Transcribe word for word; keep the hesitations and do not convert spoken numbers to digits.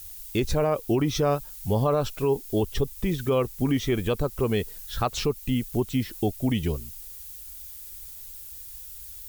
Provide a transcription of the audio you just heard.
এছাড়া ওড়িশা, মহারাষ্ট্র ও ছত্তিশগড় পুলিশের যথাক্রমে সাতষট্টি, পঁচিশ ও কুড়ি জন।